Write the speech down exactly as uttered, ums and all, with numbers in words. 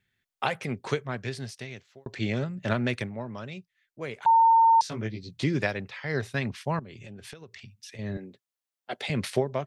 I can quit my business day at four P M and I'm making more money. Wait, I somebody to do that entire thing for me in the Philippines. And I pay him four bucks